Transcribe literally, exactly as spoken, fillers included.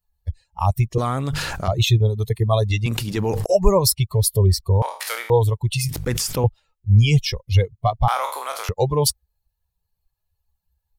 Atitlan a išli sme do takej malej dedinky, kde bol obrovský kostolisko, ktorý bol z roku tisícpäťsto niečo, že pár rokov na to, že obrovský